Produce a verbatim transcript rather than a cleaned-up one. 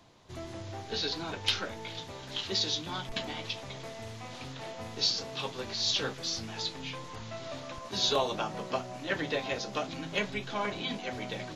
This is not a trick. This is not magic. This is a public service message. This is all about the button. Every deck has a button. Every card in every deck